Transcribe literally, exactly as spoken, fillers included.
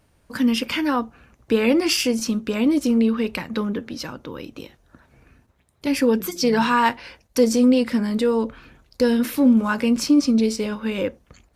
我可能是看到别人的事情，别人的经历会感动的比较多一点。但是我自己的话的经历可能就跟父母啊跟亲情这些会